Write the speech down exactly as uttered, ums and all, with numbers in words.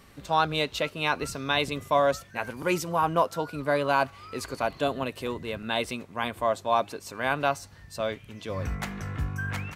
time here checking out this amazing forest. Now the reason why I'm not talking very loud is because I don't want to kill the amazing rainforest vibes that surround us, so enjoy.